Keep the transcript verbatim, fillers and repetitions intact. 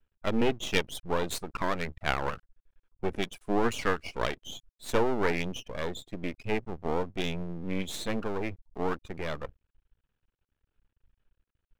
Amidships was the conning tower, with its four searchlights, so arranged as to be capable of being used singly or together.